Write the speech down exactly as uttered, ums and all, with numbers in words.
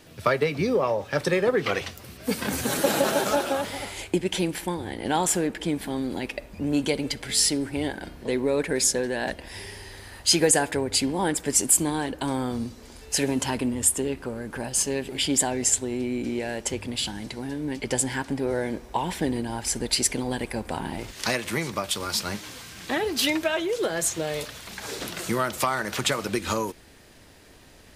If I date you, I'll have to date everybody. It became fun, and also it became fun, like, me getting to pursue him. They wrote her so that she goes after what she wants, but it's not um, sort of antagonistic or aggressive. She's obviously uh, taken a shine to him, and it doesn't happen to her often enough so that she's going to let it go by. I had a dream about you last night. I had a dream about you last night. You were on fire, and I put you out with a big hose.